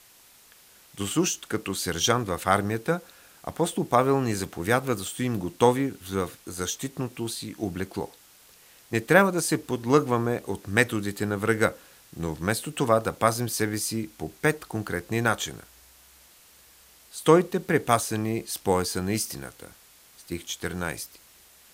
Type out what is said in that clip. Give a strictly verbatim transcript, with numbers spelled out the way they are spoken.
Дослужт като сержант в армията, апостол Павел ни заповядва да стоим готови в защитното си облекло. Не трябва да се подлъгваме от методите на врага, но вместо това да пазим себе си по пет конкретни начина. Стойте препасани с пояса на истината. Стих четиринайсети.